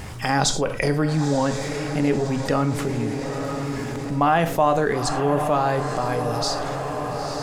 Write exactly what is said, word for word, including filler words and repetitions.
Ask whatever you want, and it will be done for you. My Father is glorified by this.